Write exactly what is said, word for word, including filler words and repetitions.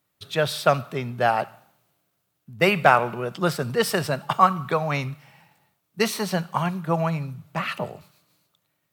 just something that they battled with. Listen, this is an ongoing, this is an ongoing battle.